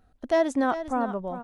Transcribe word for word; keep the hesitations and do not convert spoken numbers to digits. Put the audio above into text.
But that is not probable.